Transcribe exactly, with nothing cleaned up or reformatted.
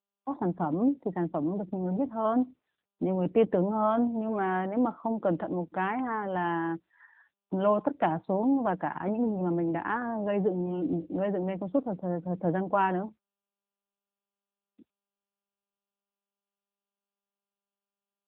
các sản phẩm thì sản phẩm được nhiều người biết hơn, nhiều người tin tưởng hơn. Nhưng mà nếu mà không cẩn thận một cái ha, là lôi tất cả xuống và cả những gì mà mình đã gây dựng gây dựng lên trong suốt thời, thời, thời, thời gian qua nữa.